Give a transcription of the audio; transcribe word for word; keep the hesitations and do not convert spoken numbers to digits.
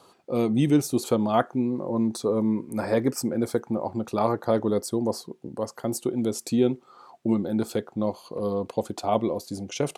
äh, wie willst du es vermarkten und ähm, nachher gibt es im Endeffekt eine, auch eine klare Kalkulation, was, was kannst du investieren, um im Endeffekt noch äh, profitabel aus diesem Geschäft